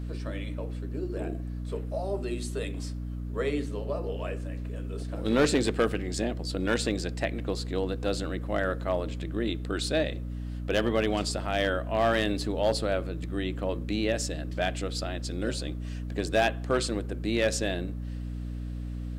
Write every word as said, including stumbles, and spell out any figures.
The training helps her do that. So all these things raise the level, I think, in this country. Well, nursing is a perfect example. So nursing is a technical skill that doesn't require a college degree per se, but everybody wants to hire R Ns who also have a degree called B S N, Bachelor of Science in Nursing, because that person with the B S N